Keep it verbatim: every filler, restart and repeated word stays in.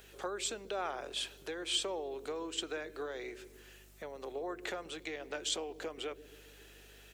person dies, their soul goes to that grave. And when the Lord comes again, that soul comes up